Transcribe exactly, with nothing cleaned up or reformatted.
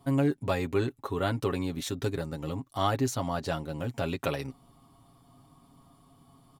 പുരാണങ്ങൾ, ബൈബിൾ, ഖുർആൻ തുടങ്ങിയ വിശുദ്ധഗ്രന്ഥങ്ങളും ആര്യസമാജാംഗങ്ങൾ തള്ളിക്കളയുന്നു.